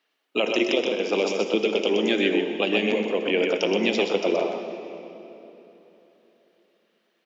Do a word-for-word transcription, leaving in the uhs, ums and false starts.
L'article tres de l'Estatut de Catalunya diu: la llengua pròpia de Catalunya és el català.